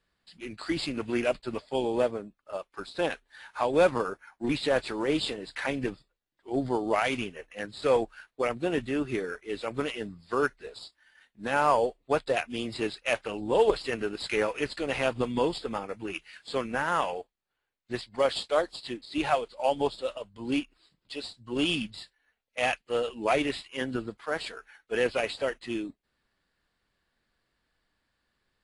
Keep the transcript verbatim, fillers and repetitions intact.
increasing the bleed up to the full eleven percent. Uh, However, resaturation is kind of overriding it. And so what I'm going to do here is I'm going to invert this. Now what that means is at the lowest end of the scale, it's going to have the most amount of bleed. So now this brush starts to, see how it's almost a, a bleed, just bleeds at the lightest end of the pressure. But as I start to